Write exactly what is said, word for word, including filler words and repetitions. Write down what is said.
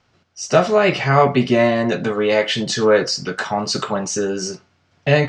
Stuff like how it began, the reaction to it, the consequences, and